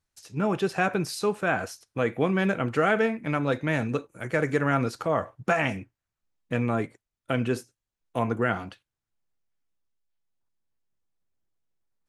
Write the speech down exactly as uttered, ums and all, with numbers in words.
No, it just happens so fast. Like one minute I'm driving and I'm like, man, look, I got to get around this car. Bang. And like, I'm just on the ground.